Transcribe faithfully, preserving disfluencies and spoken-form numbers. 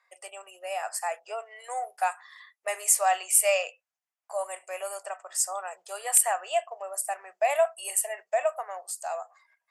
tenía una idea, o sea, yo nunca me visualicé con el pelo de otra persona. Yo ya sabía cómo iba a estar mi pelo y ese era el pelo que me gustaba.